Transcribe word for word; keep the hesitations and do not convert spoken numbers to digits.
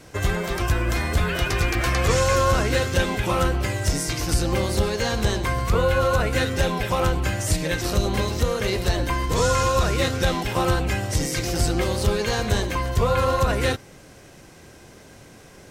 روح يدم قران سيسك تزنو زويدا من روح يدم قران سكرت خدمو ضريبان روح يدم قران سيسك تزنو زويدا من روح